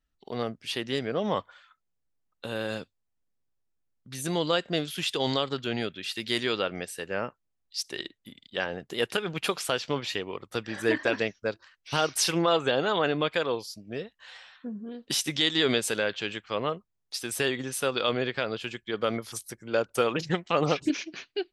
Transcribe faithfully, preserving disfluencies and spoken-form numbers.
Ona bir şey diyemiyorum ama e, bizim o light mevzusu işte onlar da dönüyordu. İşte geliyorlar mesela. İşte yani ya tabii bu çok saçma bir şey bu arada. Tabii zevkler renkler tartışılmaz yani ama hani makara olsun diye. Hı hı. İşte geliyor mesela çocuk falan. İşte sevgilisi alıyor Amerikan'da çocuk diyor ben bir fıstıklı latte alayım falan.